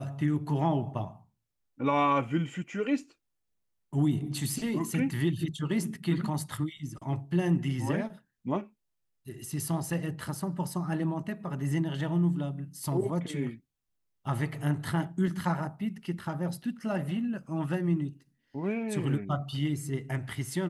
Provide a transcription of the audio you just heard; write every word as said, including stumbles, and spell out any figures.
Tu es au courant ou pas? La ville futuriste? Oui, tu sais, Ok. cette ville futuriste qu'ils Mhm. construisent en plein Ouais. désert, Ouais. c'est censé être à cent pour cent alimenté par des énergies renouvelables, sans Ok. voiture, avec un train ultra rapide qui traverse toute la ville en vingt minutes. Sur le Ouais. papier, c'est impressionnant.